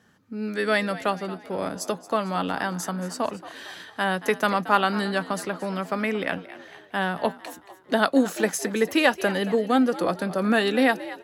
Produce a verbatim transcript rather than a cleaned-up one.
Vi var inne och pratade på Stockholm och alla ensamhushåll. Tittar man på alla nya konstellationer och familjer och den här oflexibiliteten i boendet då, att du inte har möjlighet